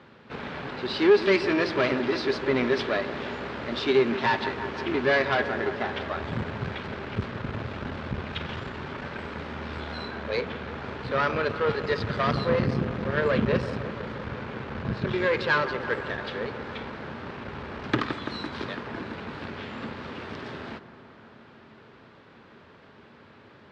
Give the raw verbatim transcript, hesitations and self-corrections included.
So she was facing this way, and the disc was spinning this way, and she didn't catch it. It's going to be very hard for her to catch. Watch. Wait. So I'm going to throw the disc crossways for her like this. It's going to be very challenging for her to catch, right?